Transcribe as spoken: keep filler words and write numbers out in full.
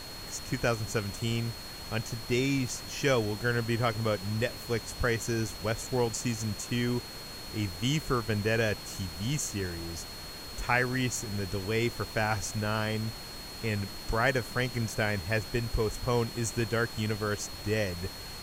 It's two thousand seventeen. On today's show, we're going to be talking about Netflix prices, Westworld Season two, a V for Vendetta T V series, Tyrese and the delay for Fast nine, and Bride of Frankenstein has been postponed. Is the Dark Universe dead?